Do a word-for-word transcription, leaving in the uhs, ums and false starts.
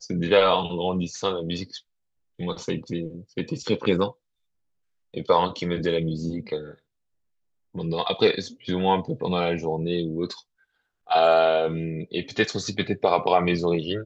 C'est déjà en grandissant, la musique, moi, ça a été, ça a été très présent. Mes parents qui mettent de la musique, euh, pendant, après, c'est plus ou moins un peu pendant la journée ou autre. Euh, et peut-être aussi, peut-être par rapport à mes origines.